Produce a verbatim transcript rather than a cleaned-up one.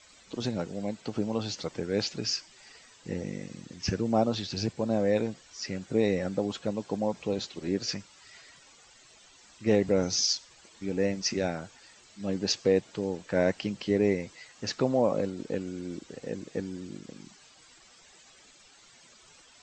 nosotros en algún momento fuimos los extraterrestres. Eh, el ser humano, si usted se pone a ver, siempre anda buscando cómo autodestruirse. Guerras, violencia, no hay respeto, cada quien quiere, es como el, el, el, el,